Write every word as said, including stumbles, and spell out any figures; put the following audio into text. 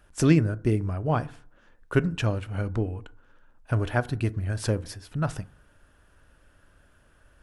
Selina, being my wife, couldn't charge for her board and would have to give me her services for nothing.